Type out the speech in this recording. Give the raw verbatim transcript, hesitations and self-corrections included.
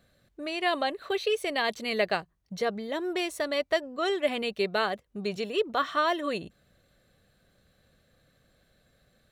मेरा मन खुशी से नाचने लगा जब लंबे समय तक गुल रहने के बाद बिजली बहाल हुई।